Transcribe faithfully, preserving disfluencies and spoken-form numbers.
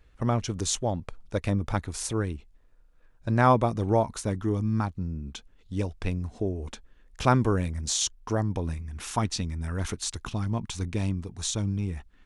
From out of the swamp there came a pack of three, and now about the rocks there grew a maddened, yelping horde, clambering and scrambling and fighting in their efforts to climb up to the game that was so near,